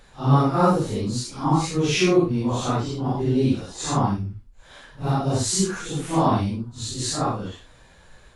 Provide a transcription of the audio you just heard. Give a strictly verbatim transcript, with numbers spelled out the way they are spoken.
Among other things, Arthur assured me what I did not believe at the time, that the secret of flying was discovered.